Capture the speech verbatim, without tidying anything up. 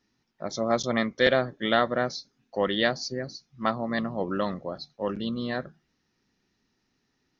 Las hojas son enteras, glabras, coriáceas, más o menos oblongas o linear-lanceoladas.